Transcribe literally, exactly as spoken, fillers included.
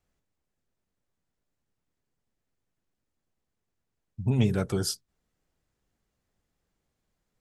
Mira, tú es.